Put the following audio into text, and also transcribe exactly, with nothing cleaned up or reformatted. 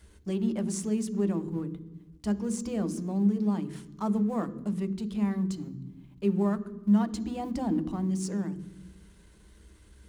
Lady Eversley's widowhood, Douglas Dale's lonely life are the work of Victor Carrington, a work not to be undone upon this earth.